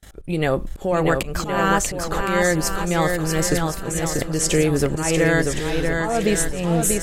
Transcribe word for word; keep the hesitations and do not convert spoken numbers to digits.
you know, poor you know, working class, who's queer, who's female, feminist, who's feminist industry, who's a writer, all of these things